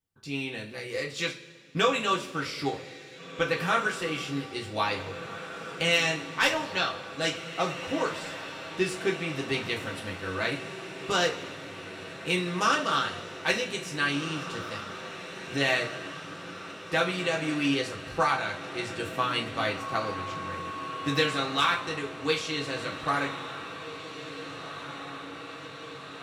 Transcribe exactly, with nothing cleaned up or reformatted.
And it's just, nobody knows for sure. But the conversation is wide open. And I don't know. Like, of course, this could be the big difference maker, right? But in my mind, I think it's naive to think that W W E as a product is defined by its television rating. That there's a lot that it wishes as a product